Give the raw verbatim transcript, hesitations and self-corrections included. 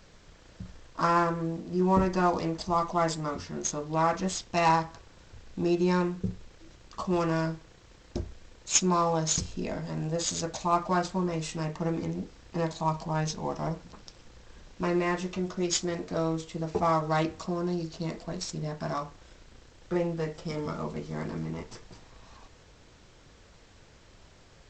um, you want to go in clockwise motion. So largest back, medium, corner, smallest here. And this is a clockwise formation. I put them in, in a clockwise order. My magic increasement goes to the far right corner. You can't quite see that, but I'll bring the camera over here in a minute.